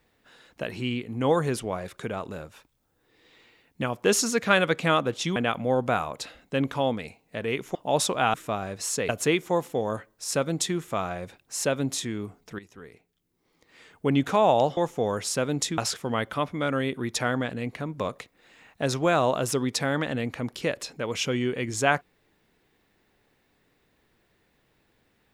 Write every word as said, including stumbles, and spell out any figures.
that he nor his wife could outlive. Now, if this is the kind of account that you find out more about, then call me at eight four four, also at five S A F E. That's eight four four, seven two five, seven two three three. When you call four four seven two, ask for my complimentary retirement and income book, as well as the retirement and income kit that will show you exactly